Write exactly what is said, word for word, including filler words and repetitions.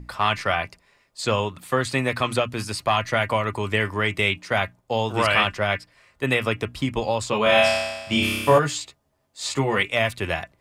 contract. So the first thing that comes up is the Spot Track article. They're great. They track all of these right. contracts. Then they have like the People Also Ask. The first story after that